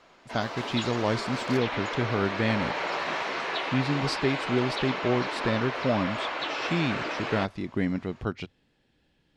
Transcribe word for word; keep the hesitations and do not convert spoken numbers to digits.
the fact that she's a licensed realtor to her advantage. Using the state's real estate board standard forms, she should draft the agreement of purchase.